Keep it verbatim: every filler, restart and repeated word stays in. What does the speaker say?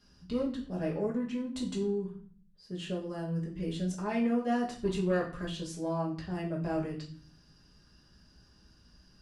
Did what I ordered you to do, said Chauvelin with impatience. I know that, but you were a precious long time about it.